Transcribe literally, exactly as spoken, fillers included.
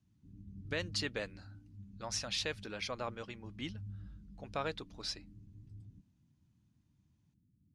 Ben Djeben, l'ancien chef de la gendarmerie mobile, comparaît au procès.